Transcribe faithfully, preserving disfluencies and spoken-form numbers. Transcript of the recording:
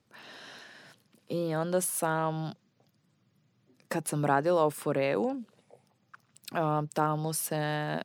I onda sam, kad sam radila u Foreu, tamo se